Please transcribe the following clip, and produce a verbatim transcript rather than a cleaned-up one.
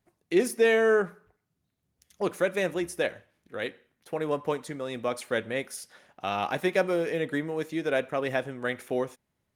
is there, look, Fred VanVleet's there, right? twenty-one point two million bucks Fred makes. Uh, I think I'm a, in agreement with you that I'd probably have him ranked fourth